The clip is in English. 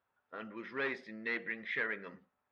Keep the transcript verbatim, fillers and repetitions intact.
and was raised in neighbouring Sheringham.